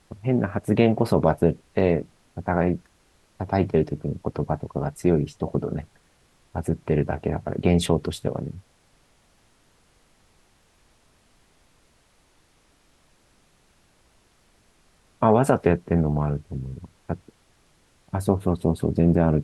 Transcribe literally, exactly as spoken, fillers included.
変な発言こそバズって、叩い、叩いてる時の言葉とかが強い人ほどね、バズってるだけだから、現象としてはね。あ、わざとやってんのもあると思う。あ、あそうそうそうそう、全然ある